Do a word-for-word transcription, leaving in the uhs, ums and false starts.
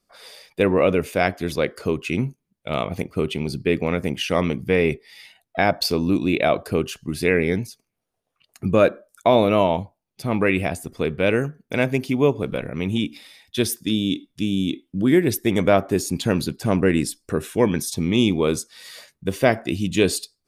There were other factors like coaching. Uh, I think coaching was a big one. I think Sean McVay absolutely outcoached Bruce Arians. But all in all, Tom Brady has to play better, and I think he will play better. I mean, he just the the weirdest thing about this in terms of Tom Brady's performance to me was the fact that he just